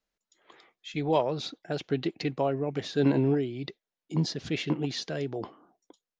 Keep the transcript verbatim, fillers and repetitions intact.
She was, as predicted by Robison and Reid, insufficiently stable.